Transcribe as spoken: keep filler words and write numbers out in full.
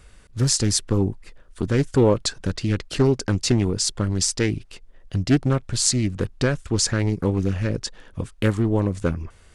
Thus they spoke, for they thought that he had killed Antinous by mistake, and did not perceive that death was hanging over the head of every one of them.